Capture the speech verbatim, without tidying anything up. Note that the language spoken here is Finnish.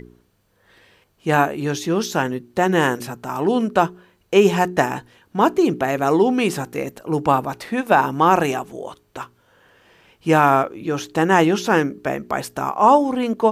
Ja jos jossain nyt tänään sataa lunta, ei hätää. Matin päivän lumisateet lupaavat hyvää marjavuotta. Ja jos tänään jossain päin paistaa aurinko,